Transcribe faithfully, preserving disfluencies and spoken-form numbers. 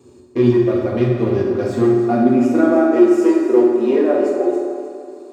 El Departamento de Educación administraba el centro y era responsable